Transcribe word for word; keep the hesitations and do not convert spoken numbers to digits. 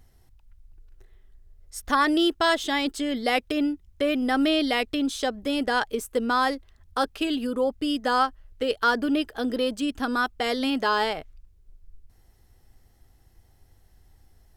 स्थानी भाशाएं च लैटिन ते नमें लैटिन शब्दें दा इस्तेमाल अखिल यूरोपी दा ते आधुनिक अंग्रेजी थमां पैह्‌लें दा ऐ।